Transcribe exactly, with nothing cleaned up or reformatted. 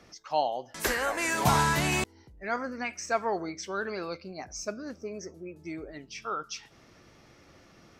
It's called Tell Me Why. And over the next several weeks, we're going to be looking at some of the things that we do in church